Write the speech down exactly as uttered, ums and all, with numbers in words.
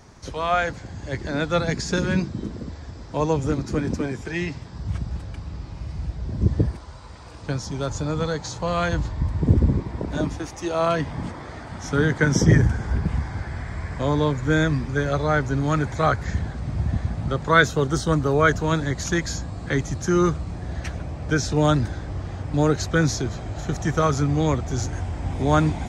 five, another X seven, all of them twenty twenty-three. You can see that's another X five, M fifty i. So you can see all of them, they arrived in one truck. The price for this one, the white one, X six, eighty-two. This one more expensive, fifty thousand more. It is one